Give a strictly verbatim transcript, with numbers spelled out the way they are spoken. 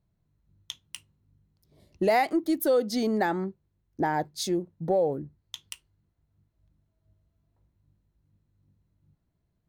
Lee nkịta ojii nna m na-achụ bọọlụ.